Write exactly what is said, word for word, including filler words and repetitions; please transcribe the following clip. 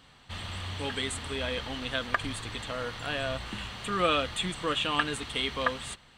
Well, basically I only have an acoustic guitar. I uh, threw a toothbrush on as a capo.